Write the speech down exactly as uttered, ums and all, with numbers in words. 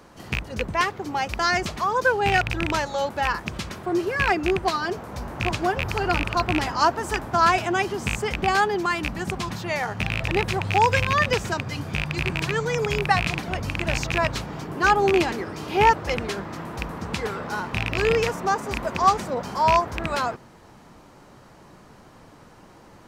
through the back of my thighs, all the way up through my low back. From here, I move on, put one foot on top of my opposite thigh, and I just sit down in my invisible chair. And if you're holding on to something, you can really lean back into it. You get a stretch not only on your hip and your, your uh, gluteus muscles, but also all throughout.